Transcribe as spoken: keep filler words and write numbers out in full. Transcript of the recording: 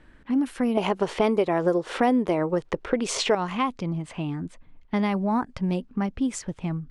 I'm afraid I have offended our little friend there with the pretty straw hat in his hands, and I want to make my peace with him.